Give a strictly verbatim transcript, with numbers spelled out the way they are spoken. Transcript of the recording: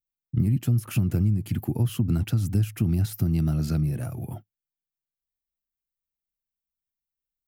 Nie licząc krzątaniny kilku osób, na czas deszczu miasto niemal zamierało.